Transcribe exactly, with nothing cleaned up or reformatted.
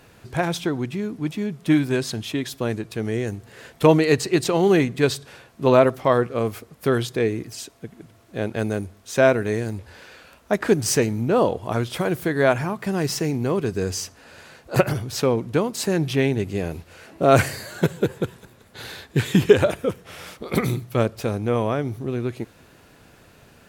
Pastor, would you would you do this? And she explained it to me and told me it's it's only just the latter part of Thursday and, and then Saturday. And I couldn't say no. I was trying to figure out, how can I say no to this? So don't send Jane again. Uh, yeah. But uh, no, I'm really looking.